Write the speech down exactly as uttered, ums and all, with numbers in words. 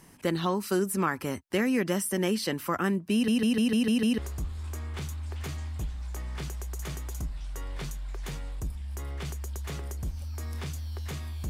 than Whole Foods Market. They're your destination for unbeatable.